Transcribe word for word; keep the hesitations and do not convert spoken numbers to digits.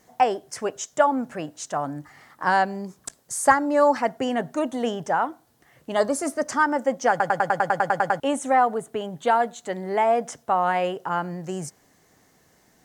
eight, which Dom preached on. Um, Samuel had been a good leader. You know, this is the time of the judge. Israel was being judged and led by um, these